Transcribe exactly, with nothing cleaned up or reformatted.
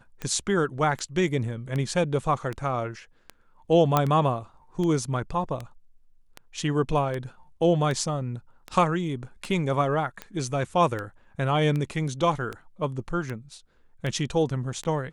his spirit waxed big in him, and he said to Fakhr-Taj, "O my mamma, who is my papa?" She replied, "O my son, Gharib, king of Iraq, is thy father, and I am the king's daughter of the Persians." And she told him her story.